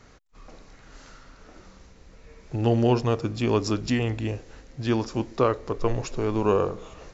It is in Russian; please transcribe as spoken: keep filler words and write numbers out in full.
но можно это делать за деньги делать вот так потому что я дурак